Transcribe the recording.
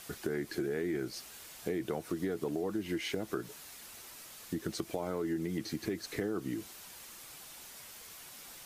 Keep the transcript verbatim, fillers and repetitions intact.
birthday today is, hey, don't forget, the Lord is your shepherd. He can supply all your needs. He takes care of you.